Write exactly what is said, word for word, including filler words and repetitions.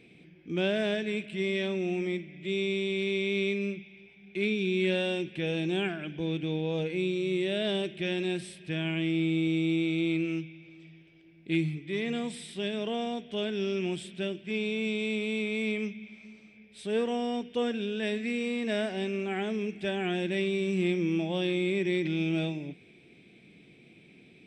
مالك يوم الدين إياك نعبد وإياك نستعين اهدنا الصراط المستقيم صراط الذين أنعمت عليهم غير المغضوب